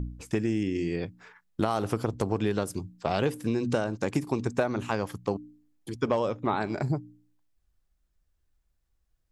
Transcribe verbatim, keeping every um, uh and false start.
قلت لي لا على فكره الطابور ليه لازمه، فعرفت ان انت انت اكيد كنت بتعمل حاجه في الطابور، بتبقى واقف معانا.